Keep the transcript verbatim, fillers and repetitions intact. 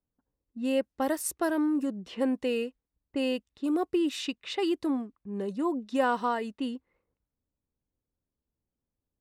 ये परस्परं युध्यन्ते ते किमपि शिक्षयितुं न योग्याः इति।